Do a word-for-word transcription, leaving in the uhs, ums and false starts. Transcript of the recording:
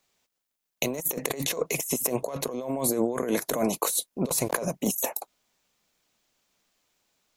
En este trecho existen cuatro lomos de burro electrónicos, dos en cada pista.